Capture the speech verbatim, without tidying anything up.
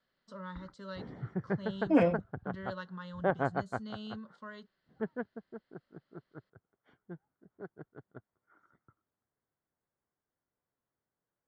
or I had to like claim under like my own business name for it.